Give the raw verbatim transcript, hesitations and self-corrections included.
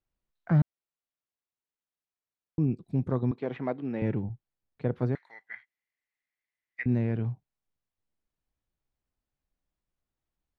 Ah, um, um programa que era chamado Nero, que era pra fazer cópia. É Nero.